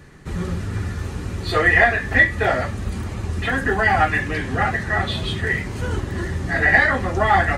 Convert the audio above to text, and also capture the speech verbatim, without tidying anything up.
So he had it picked up, turned around, and moved right across the street. And I had on the right,